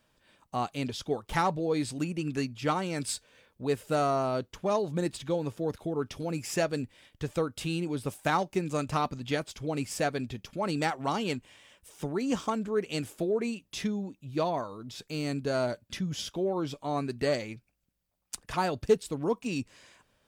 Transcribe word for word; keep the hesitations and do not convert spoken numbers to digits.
uh, and a score. Cowboys leading the Giants with uh, twelve minutes to go in the fourth quarter, twenty-seven to thirteen. It was the Falcons on top of the Jets, twenty-seven to twenty. Matt Ryan, three hundred forty-two yards and uh, two scores on the day. Kyle Pitts, the rookie,